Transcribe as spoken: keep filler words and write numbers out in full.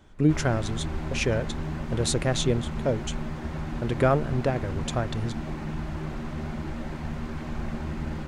blue trousers, a shirt, and a Circassian coat, and a gun and dagger were tied to his